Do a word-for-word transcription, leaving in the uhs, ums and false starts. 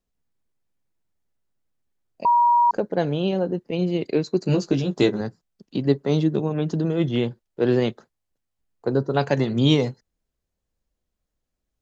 Música, pra mim, ela depende. Eu escuto música o dia inteiro, né? E depende do momento do meu dia. Por exemplo, quando eu tô na academia,